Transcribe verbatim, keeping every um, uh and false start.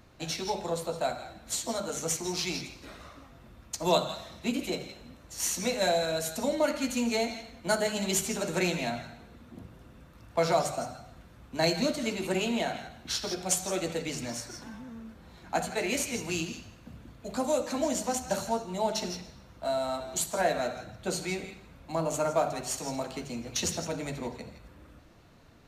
Ничего просто так. Все надо заслужить. Вот. Видите, в сетевом маркетинге надо инвестировать время. Пожалуйста, найдете ли вы время, чтобы построить этот бизнес? А теперь, если вы, у кого, кому из вас доход не очень э, устраивает, то есть вы мало зарабатываете в сетевом маркетинге, честно поднимите руки.